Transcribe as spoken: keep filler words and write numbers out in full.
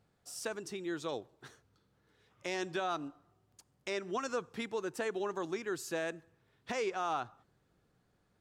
seventeen years old. And um, and one of the people at the table, one of our leaders said, hey, uh,